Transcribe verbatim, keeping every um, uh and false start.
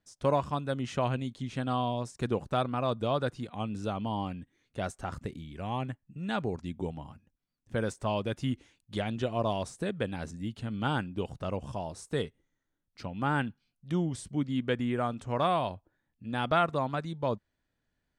تو را خواندمی شاه نیکی شناس، که دختر مرا دادتی آن زمان، که از تخت ایران نبردی گمان. فرستادتی گنج آراسته، به نزدیک من دختر و خواسته. چون من دوست بودی بدیران تو را، نبرد آمدی با